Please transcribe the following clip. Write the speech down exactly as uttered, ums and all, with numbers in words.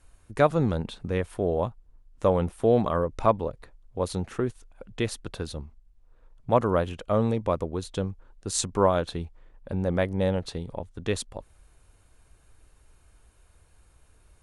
Government, therefore, though in form a republic, was in truth despotism, moderated only by the wisdom, the sobriety, and the magnanimity of the despot.